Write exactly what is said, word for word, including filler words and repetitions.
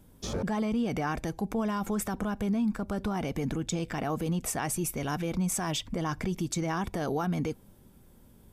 Galeria de artă Cupola a fost aproape neîncăpătoare pentru cei care au venit să asiste la vernisaj, de la critici de artă, oameni de